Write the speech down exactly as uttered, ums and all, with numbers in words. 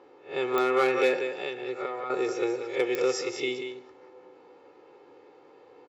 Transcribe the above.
Am I right that Ankara is a capital city?